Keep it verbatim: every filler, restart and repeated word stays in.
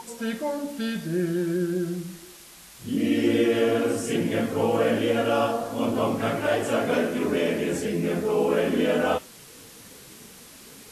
Stig und Fidel. Wir singen frohe Lieder und um kein Geizer Geld, wir singen frohe Lieder.